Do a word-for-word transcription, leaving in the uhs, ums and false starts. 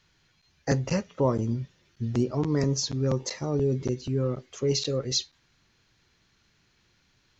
At that point, the omens will tell you that your treasure is